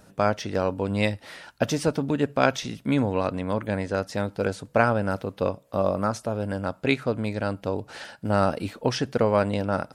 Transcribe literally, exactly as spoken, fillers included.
páčiť alebo nie. A či sa to bude páčiť mimovládnym organizáciám, ktoré sú práve na toto nastavené, na príchod migrantov, na ich ošetrovanie, na